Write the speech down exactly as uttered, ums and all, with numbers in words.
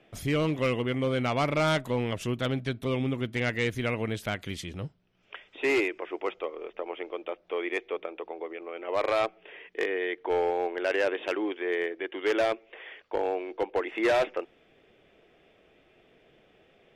con el gobierno de Navarra, con absolutamente todo el mundo que tenga que decir algo en esta crisis, ¿no? Sí, por supuesto, estamos en contacto directo tanto con el Gobierno de Navarra, eh, con el área de salud de, de Tudela, con, con policías, tanto